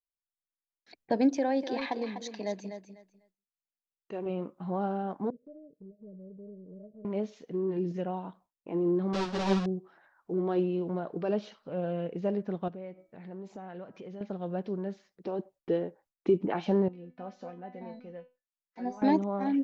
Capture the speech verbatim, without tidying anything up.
طب انتي رأيك ايه حل المشكلة دي؟ تمام. هو ممكن ان احنا برضه نراعي الناس ان الزراعه، يعني ان هم يزرعوا ومي وما وبلاش آه، ازاله الغابات. احنا بنسمع دلوقتي ازاله الغابات والناس بتقعد تبني عشان التوسع المدني وكده. انا فالواعي ان سمعت هو. فعلا